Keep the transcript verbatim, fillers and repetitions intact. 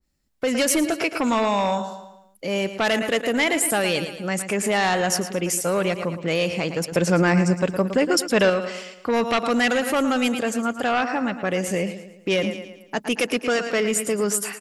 Pues yo siento que como eh, para entretener está bien, no es que sea la super historia compleja y los personajes súper complejos, pero como para poner de fondo mientras uno trabaja me parece bien. ¿A ti qué tipo de pelis te gusta?